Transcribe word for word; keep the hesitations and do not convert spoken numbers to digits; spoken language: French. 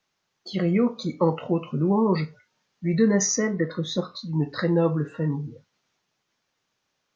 Thiriot qui, entre autres louanges, lui donna celle d'être sorti d'une très noble famille.